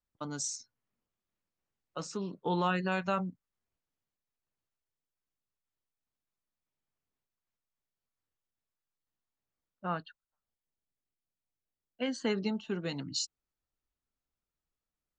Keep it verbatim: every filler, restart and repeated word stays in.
Asıl olaylardan. Daha çok. En sevdiğim tür benim işte.